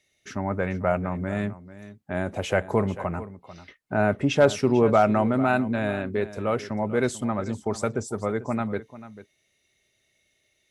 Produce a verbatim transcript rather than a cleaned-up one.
شما در این برنامه تشکر میکنم. پیش از شروع برنامه من به اطلاع شما برسونم، از این فرصت استفاده کنم به